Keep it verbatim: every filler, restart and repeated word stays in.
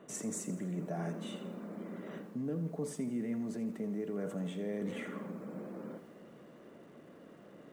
sensibilidade. Não conseguiremos entender o Evangelho